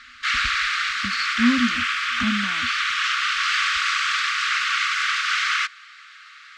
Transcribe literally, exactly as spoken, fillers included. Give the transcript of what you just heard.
История о нас.